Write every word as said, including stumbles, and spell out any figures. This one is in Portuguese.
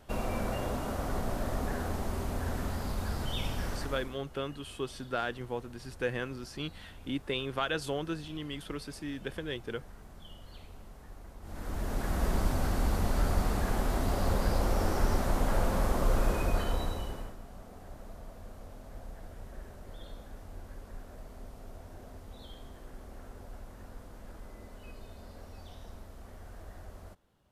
Você vai montando sua cidade em volta desses terrenos assim, e tem várias ondas de inimigos pra você se defender, entendeu?